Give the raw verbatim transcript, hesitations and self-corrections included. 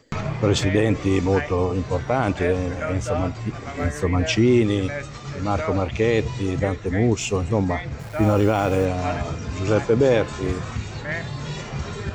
presidenti molto importanti, Enzo, Enzo Mancini, Marco Marchetti, Dante Musso, insomma, fino ad arrivare a Giuseppe Berti.